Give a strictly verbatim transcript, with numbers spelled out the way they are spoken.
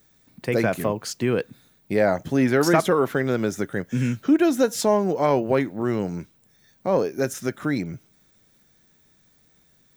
Take Thank that, you. folks. Do it. Yeah, please. Everybody Stop. start referring to them as the Cream. Mm-hmm. Who does that song, oh, White Room? Oh, that's the Cream.